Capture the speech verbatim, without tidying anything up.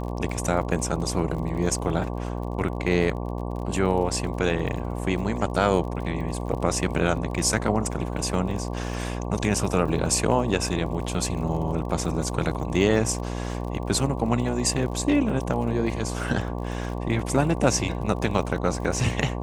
de que estaba pensando sobre mi vida escolar, porque yo siempre fui muy matado, porque mis papás siempre eran de que saca buenas calificaciones, no tienes otra obligación, ya sería mucho si no pasas la escuela con diez. Y pues uno como niño dice, pues sí, la neta, bueno, yo dije eso. Sí, pues la neta sí, no tengo otra cosa que hacer.